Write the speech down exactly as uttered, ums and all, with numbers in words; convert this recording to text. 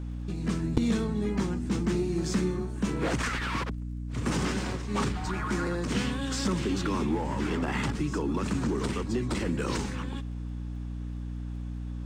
The only one for me is you. Something's gone wrong in the happy-go-lucky world of Nintendo.